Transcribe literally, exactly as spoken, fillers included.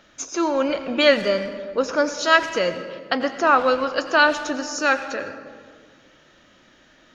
Stone building was constructed and the towel was attached to the structure.